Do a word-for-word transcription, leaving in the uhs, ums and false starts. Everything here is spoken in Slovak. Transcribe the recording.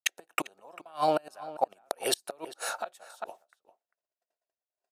rešpektuje normálne zákony priestoru a času.